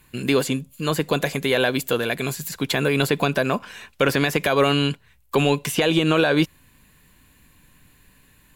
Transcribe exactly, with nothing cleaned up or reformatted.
Digo, sin, no sé cuánta gente ya la ha visto de la que nos está escuchando y no sé cuánta no, pero se me hace cabrón como que si alguien no la ha visto